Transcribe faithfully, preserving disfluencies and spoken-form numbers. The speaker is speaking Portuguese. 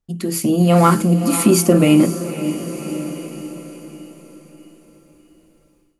Muito assim, e é uma arte muito difícil também, né?